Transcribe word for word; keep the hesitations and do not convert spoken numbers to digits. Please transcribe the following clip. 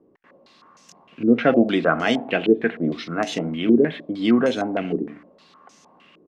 No s'ha d'oblidar mai que els éssers vius naixen lliures i lliures han de morir.